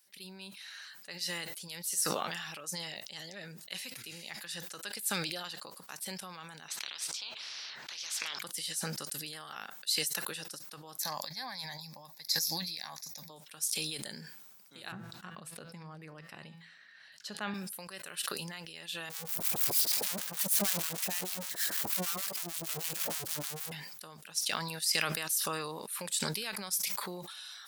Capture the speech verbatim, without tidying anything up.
príjmy, takže tí Nemci sú veľmi hrozne, ja neviem, efektívni. Akože toto, keď som videla, že koľko pacientov máme na starosti, tak ja som mám pocit, že som toto videla v šiestaku, že to, to bolo celé oddelenie, na nich bolo päť šesť ľudí, ale toto bol proste jeden. Ja a ostatní mladí lekári. Čo tam funguje trošku inak je, že to proste oni už si robia svoju funkčnú diagnostiku,